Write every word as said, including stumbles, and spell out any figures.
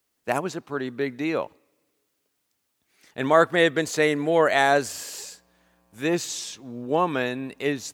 That was a pretty big deal. And Mark may have been saying more as this woman is